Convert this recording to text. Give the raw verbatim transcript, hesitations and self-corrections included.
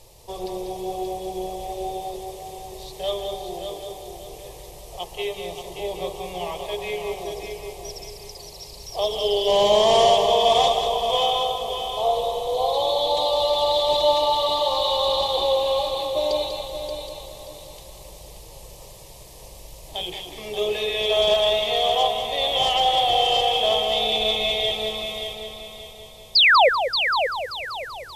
استووا أقيموا صفوفكم واعتدلوا الله